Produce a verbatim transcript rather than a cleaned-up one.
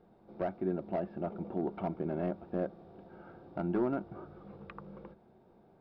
bracket into place and I can pull the pump in and out without undoing it.